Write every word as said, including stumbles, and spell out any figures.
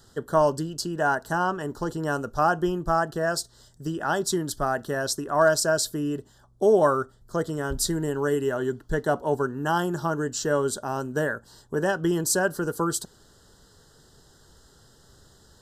call D T dot com and clicking on the Podbean podcast, the iTunes podcast, the R S S feed, or clicking on TuneIn Radio. You'll pick up over nine hundred shows on there. With that being said, for the first time,